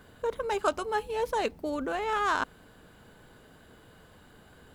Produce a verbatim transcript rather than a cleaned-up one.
แล้วทำไมเขาต้องมาเหี้ยใส่กูด้วยอ่ะ